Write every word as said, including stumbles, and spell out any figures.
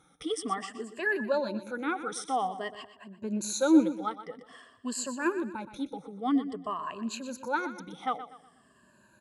Peace Marsh was very willing, for now her stall, that had been so neglected, was surrounded by people who wanted to buy, and she was glad to be helped.